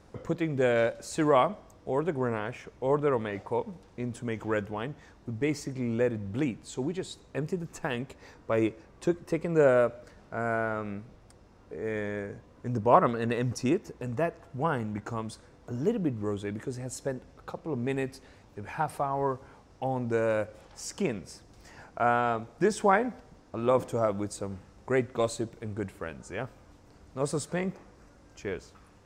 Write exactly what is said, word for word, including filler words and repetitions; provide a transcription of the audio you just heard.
Putting the Syrah or the Grenache or the Romeiko in to make red wine, we basically let it bleed. So we just empty the tank by took, taking the um, uh, in the bottom and empty it, and that wine becomes a little bit rosé because it has spent a couple of minutes, a half hour on the skins. Uh, this wine I love to have with some great gossip and good friends. Yeah, Nossos Pink. Cheers.